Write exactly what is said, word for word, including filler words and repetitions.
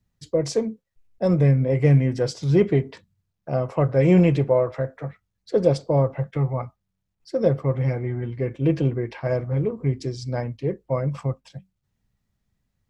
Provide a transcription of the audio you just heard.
percent, and then again you just repeat uh, for the unity power factor. So just power factor one. So therefore here you will get little bit higher value, which is ninety-eight point four three.